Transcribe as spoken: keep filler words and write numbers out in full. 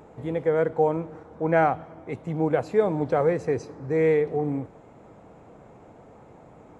Tiene que ver con una estimulación muchas veces de un